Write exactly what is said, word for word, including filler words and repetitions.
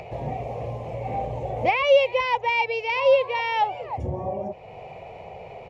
There you go, baby. There you go.